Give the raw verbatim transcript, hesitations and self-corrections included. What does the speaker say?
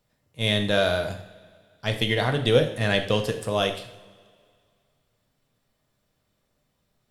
And uh, I figured out how to do it, and I built it for like